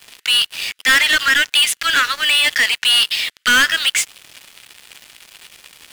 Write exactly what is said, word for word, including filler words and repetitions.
దానిలో మరో tea spoon ఆవు నెయ్యి కలిపి బాగా మిక్స్